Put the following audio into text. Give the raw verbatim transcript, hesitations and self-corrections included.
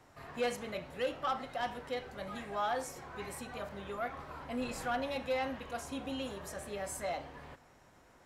He has been a great public advocate when he was with the City of New York, and he is running again because he believes, as he has said,